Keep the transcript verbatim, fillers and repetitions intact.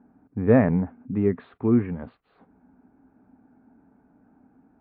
Then the exclusionists.